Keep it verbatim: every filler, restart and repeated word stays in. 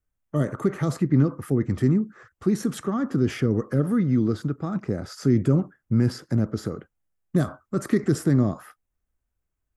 All right, a quick housekeeping note before we continue. Please subscribe to this show wherever you listen to podcasts so you don't miss an episode. Now, let's kick this thing off.